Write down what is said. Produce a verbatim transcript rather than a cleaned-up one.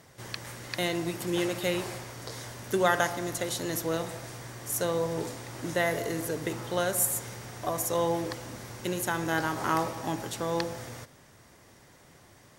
and we communicate through our documentation as well. So that is a big plus. Also, anytime that I'm out on patrol,